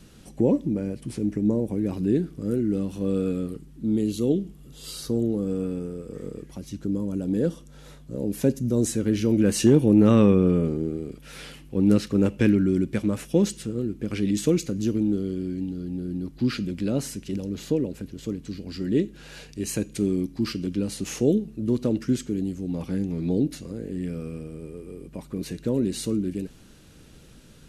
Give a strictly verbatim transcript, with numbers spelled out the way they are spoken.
Pourquoi ? Ben, tout simplement, regardez, hein, leurs euh, maisons sont euh, pratiquement à la mer. En fait, dans ces régions glaciaires, on a, euh, on a ce qu'on appelle le, le permafrost, hein, le pergélisol, c'est-à-dire une, une, une couche de glace qui est dans le sol. En fait, le sol est toujours gelé, et cette euh, couche de glace fond, d'autant plus que le niveau marin monte, hein, et euh, par conséquent, les sols deviennent...